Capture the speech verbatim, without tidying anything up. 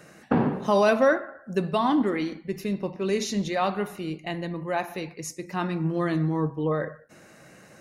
However, the boundary between population geography and demographic is becoming more and more blurred.